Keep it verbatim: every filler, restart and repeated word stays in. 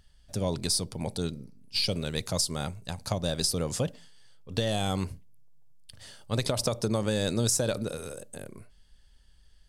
etter valget så på en måte skjønner vi hva, som er, ja, hva det er vi står overfor. Og det, og det er klart at når vi, når vi ser